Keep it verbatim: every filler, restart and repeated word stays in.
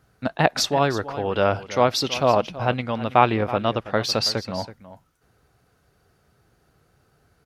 An X Y recorder drives the chart depending on the value of another processed signal.